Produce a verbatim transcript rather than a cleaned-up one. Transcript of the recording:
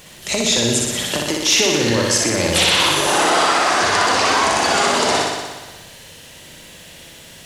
Patience that the children were experiencing.